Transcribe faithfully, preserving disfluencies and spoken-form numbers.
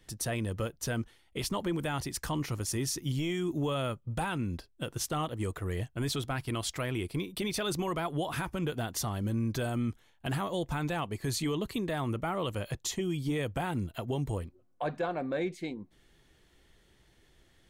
entertainer, but um, it's not been without its controversies. You were banned at the start of your career, and this was back in Australia. Can you can you tell us more about what happened at that time and um, and how it all panned out? Because you were looking down the barrel of a, a two-year ban at one point. I'd done a meeting